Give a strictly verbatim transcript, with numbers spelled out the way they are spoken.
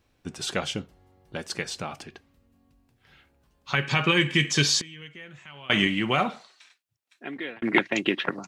the discussion. Let's get started. Hi, Pablo. Good to see you again. How are you? You well? I'm good. I'm good. Thank you, Trevor.